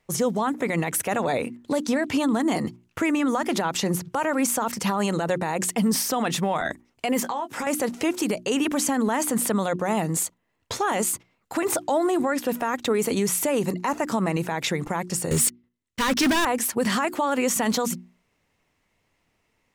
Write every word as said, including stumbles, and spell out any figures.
you'll want for your next getaway, like European linen, premium luggage options, buttery soft Italian leather bags, and so much more. And is all priced at fifty to eighty percent less than similar brands. Plus, Quince only works with factories that use safe and ethical manufacturing practices. Pack your bags with high-quality essentials